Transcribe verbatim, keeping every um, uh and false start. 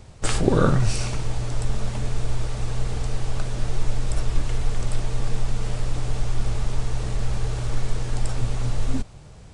for